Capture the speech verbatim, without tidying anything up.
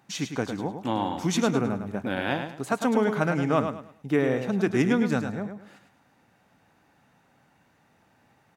시까지로 어. 두 시간 늘어납니다. 네. 또 사적 모임 가능 인원 이게 현재 네 명이잖아요.